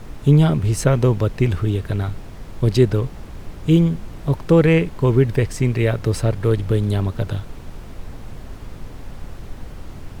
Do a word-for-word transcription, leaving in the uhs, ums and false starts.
ᱤᱧᱟᱹᱜ ᱵᱷᱤᱥᱟ ᱫᱚ ᱵᱟᱹᱛᱤᱞ ᱦᱩᱭ ᱟᱠᱟᱱᱟ ᱚᱡᱮ ᱫᱚ ᱤᱧ ᱚᱠᱛᱚ ᱨᱮ ᱠᱳᱵᱷᱤᱰ ᱵᱷᱮᱠᱥᱤᱱ ᱨᱮᱭᱟᱜ ᱫᱚᱥᱟᱨ ᱰᱳᱡ ᱵᱟᱹᱧ ᱧᱟᱢ ᱟᱠᱟᱫᱟ ᱾